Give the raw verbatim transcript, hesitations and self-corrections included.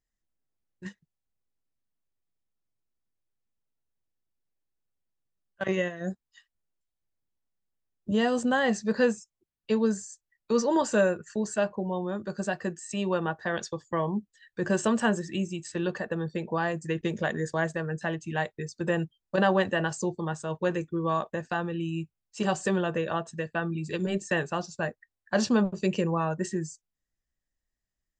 Oh yeah. Yeah, it was nice because it was it was almost a full circle moment because I could see where my parents were from. Because sometimes it's easy to look at them and think, why do they think like this? Why is their mentality like this? But then when I went there and I saw for myself where they grew up, their family, see how similar they are to their families, it made sense. I was just like, I just remember thinking, wow, this is